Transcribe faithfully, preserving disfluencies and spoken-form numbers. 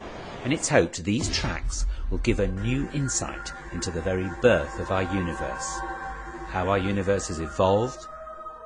and it's hoped these tracks will give a new insight into the very birth of our universe, how our universe has evolved,